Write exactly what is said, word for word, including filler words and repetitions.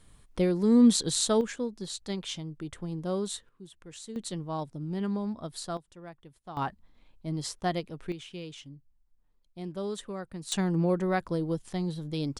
There looms a social distinction between those whose pursuits involve the minimum of self-directive thought and aesthetic appreciation, and those who are concerned more directly with things of the intellect.